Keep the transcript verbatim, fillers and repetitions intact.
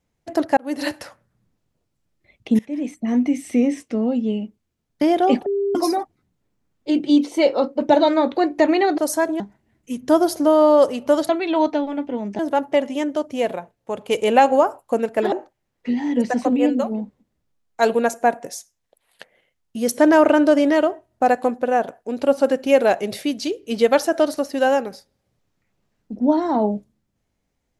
el carbohidrato. Qué interesante es esto, oye. Es Pero como... Y, y se... o- perdón, no, cuen- termina dos años y todos lo y todos y luego te hago una pregunta. van perdiendo tierra porque el agua con el ¡Ah! calentamiento Claro, está está comiendo subiendo. algunas partes y están ahorrando dinero para comprar un trozo de tierra en Fiji y llevarse a todos los ciudadanos. ¡Wow!